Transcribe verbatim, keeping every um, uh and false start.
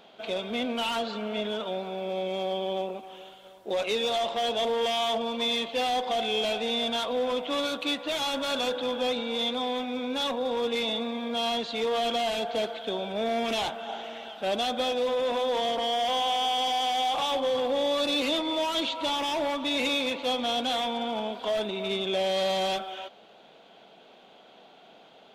من عزم الأمور وإذ أخذ الله ميثاق الذين أوتوا الكتاب لتبيننه للناس ولا تكتمونه فنبذوه وراء ظهورهم واشتروا به ثمنا قليلا